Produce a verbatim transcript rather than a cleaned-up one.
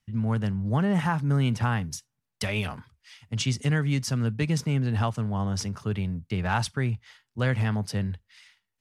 more than one and a half million times. Damn. And she's interviewed some of the biggest names in health and wellness, including Dave Asprey, Laird Hamilton,